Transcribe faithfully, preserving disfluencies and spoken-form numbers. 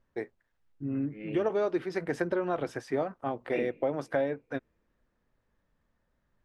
Sí. Mm, Yo lo Y veo difícil que se entre en una recesión, aunque sí, podemos caer en